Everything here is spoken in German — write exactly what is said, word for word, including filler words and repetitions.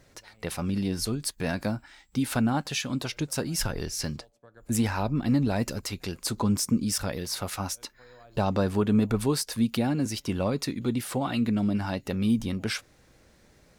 der Familie Sulzberger, die fanatische Unterstützer Israels sind. Sie haben einen Leitartikel zugunsten Israels verfasst. Dabei wurde mir bewusst, wie gerne sich die Leute über die Voreingenommenheit der Medien beschweren.